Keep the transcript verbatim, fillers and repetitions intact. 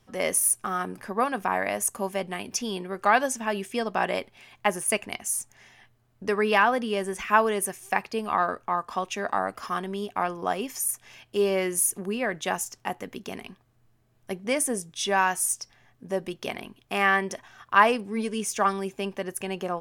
this um, coronavirus, covid nineteen, regardless of how you feel about it, as a sickness. The reality is, is how it is affecting our, our culture, our economy, our lives, is we are just at the beginning. Like, this is just the beginning. And I really strongly think that it's going to get a